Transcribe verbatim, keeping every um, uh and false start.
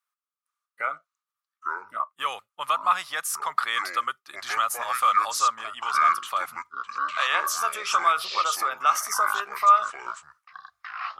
Gell? Ja. ja. Jo, und was mache ich jetzt konkret, damit die Schmerzen aufhören, außer mir Ibos reinzupfeifen? Ja, jetzt ist natürlich schon mal super, dass du entlastest auf jeden Fall.